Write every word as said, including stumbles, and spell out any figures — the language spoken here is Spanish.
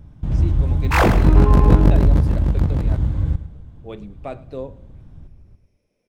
Sí, como que no se tiene en cuenta, digamos, el aspecto negativo o el impacto